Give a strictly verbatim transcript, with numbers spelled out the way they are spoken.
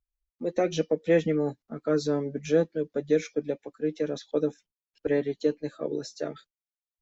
Мы также по-прежнему оказываем бюджетную поддержку для покрытия расходов в приоритетных областях.